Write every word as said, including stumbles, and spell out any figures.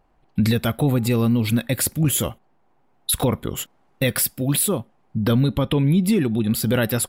Для такого дела нужно экспульсо. Скорпиус. Экспульсо? Да мы потом неделю будем собирать осколки.